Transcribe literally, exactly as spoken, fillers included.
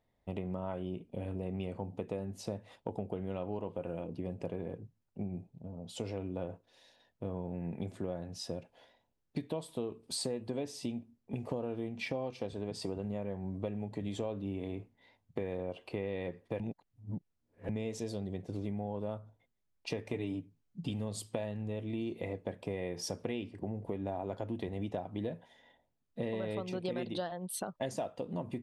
mai eh, le mie competenze o comunque il mio lavoro per diventare un uh, social uh, un influencer. Piuttosto, se dovessi in- incorrere in ciò, cioè se dovessi guadagnare un bel mucchio di soldi perché per un mese sono diventato di moda, cercherei di non spenderli eh, perché saprei che comunque la, la caduta è inevitabile. come E fondo di cercherei di... emergenza. Esatto, no, più